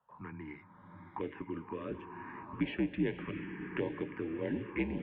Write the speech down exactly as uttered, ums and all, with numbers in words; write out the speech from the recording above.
ঘটনা নিয়ে কথা বলবো আজ। বিষয়টি এখন talk of the world any.